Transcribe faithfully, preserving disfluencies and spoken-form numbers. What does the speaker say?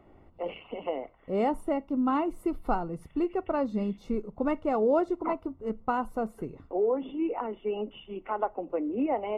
Essa é a que mais se fala. Explica pra gente como é que é hoje e como é que passa a ser. Hoje a gente, cada companhia, né,